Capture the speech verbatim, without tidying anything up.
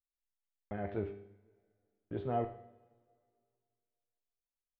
active just now.